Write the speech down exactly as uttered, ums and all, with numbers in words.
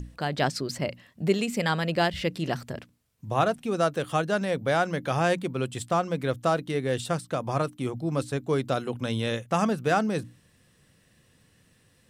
का जासूस है। दिल्ली से नामानिगार शकील अख्तर। भारत की वज़ारत ख़ारजा ने एक बयान में कहा है कि बलूचिस्तान में गिरफ्तार किए गए शख्स का भारत की हुकूमत से कोई ताल्लुक नहीं है। ताहम इस बयान में